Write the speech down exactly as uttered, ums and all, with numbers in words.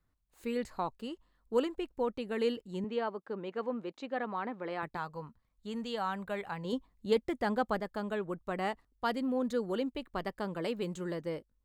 Field hockey Olympic போட்டிகளில் இந்தியாவுக்கு மிகவும் வெற்றிகரமான விளையாட்டாகும். இந்திய ஆண்கள் அணி எட்டு தங்கப் பதக்கங்கள் உட்பட பதின்மூன்று ஒலிம்பிக் பதக்கங்களை வென்றுள்ளது.